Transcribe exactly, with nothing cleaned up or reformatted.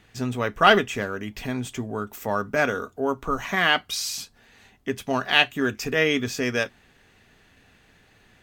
Reasons why private charity tends to work far better. Or perhaps it's more accurate today to say that